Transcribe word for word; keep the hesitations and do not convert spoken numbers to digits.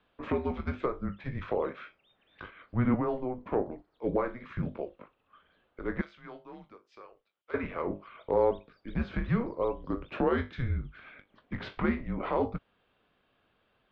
in front of a Defender T D five with a well-known problem, a winding fuel pump. And I guess we all know that sound. Anyhow, um, in this video I'm going to try to explain you how to